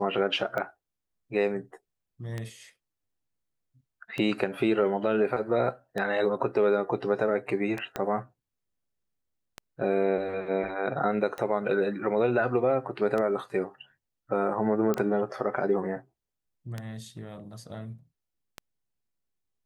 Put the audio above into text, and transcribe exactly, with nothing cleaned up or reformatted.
واشغال شقة جامد. ماشي. في كان في رمضان اللي فات بقى، يعني أنا كنت كنت بتابع الكبير طبعا. آه عندك طبعا ال- ال- رمضان اللي قبله بقى كنت بتابع الاختيار. فهم دول اللي انا بتفرج عليهم يعني. ماشي، يلا اسأل.